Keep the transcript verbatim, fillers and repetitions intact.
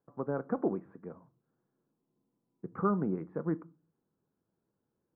talked about that a couple weeks ago. It permeates every